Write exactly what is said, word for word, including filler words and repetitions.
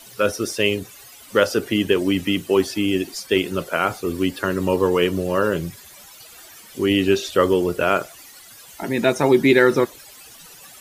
that's the same recipe that we beat Boise State in the past, was we turned them over way more, and we just struggled with that. I mean, that's how we beat Arizona.